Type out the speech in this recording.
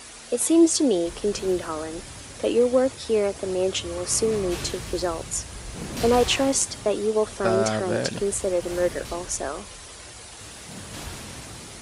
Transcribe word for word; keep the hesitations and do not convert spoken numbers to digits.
"It seems to me," continued Holland, "that your work here at the mansion will soon lead to results, and I trust that you will find uh, time to consider the murder also."